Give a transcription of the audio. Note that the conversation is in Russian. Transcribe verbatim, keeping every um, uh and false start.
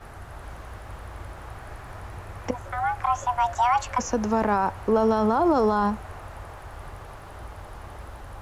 Ты самая красивая девочка со двора. Ла-ла-ла-ла-ла.